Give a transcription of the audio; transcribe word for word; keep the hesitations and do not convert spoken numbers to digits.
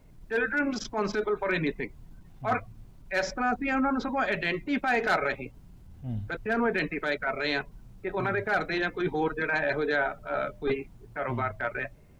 children responsible for anything. और ਇਸ ਤਰ੍ਹਾਂ ਅਸੀਂ ਉਹਨਾਂ ਨੂੰ ਸਗੋਂ ਆਇਡੈਂਟੀਫਾਈ ਕਰ ਰਹੇ ਹਾਂ, ਬੱਚਿਆਂ ਨੂੰ ਆਇਡੈਂਟੀਫਾਈ ਕਰ ਰਹੇ ਹਾਂ ਕਿ ਉਹਨਾਂ ਦੇ ਘਰ ਦੇ ਜਾਂ ਕੋਈ ਹੋਰ ਜਿਹੜਾ ਇਹੋ ਜਿਹਾ ਕੋਈ ਕਾਰੋਬਾਰ ਕਰ ਰਿਹਾ